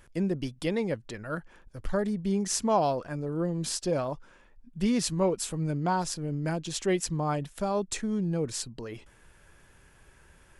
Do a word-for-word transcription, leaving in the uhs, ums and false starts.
In the beginning of dinner, the party being small and the room still, these motes from the mass of a magistrate's mind fell too noticeably.